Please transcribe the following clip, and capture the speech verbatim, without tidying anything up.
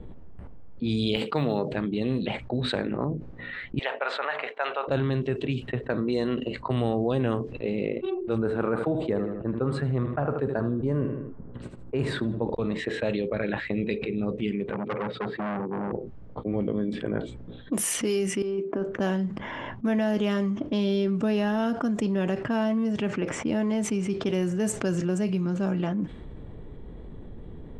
Y es como también la excusa, ¿no? Y las personas que están totalmente tristes también es como, bueno, eh, donde se refugian. Entonces, en parte también es un poco necesario para la gente que no tiene tanto raciocinio como, como lo mencionas. Sí, sí, total. Bueno, Adrián, eh, voy a continuar acá en mis reflexiones y si quieres después lo seguimos hablando.